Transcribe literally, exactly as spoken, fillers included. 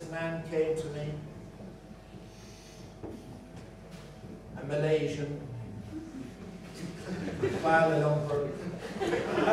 A man came to me, a Malaysian, Kuala Lumpur.